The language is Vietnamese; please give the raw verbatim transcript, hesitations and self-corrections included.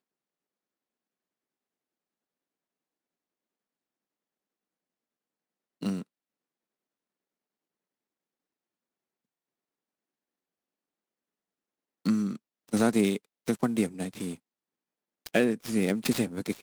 Ừm. Ừm, thực ra thì cái quan điểm này thì ấy, thì em chia sẻ với cái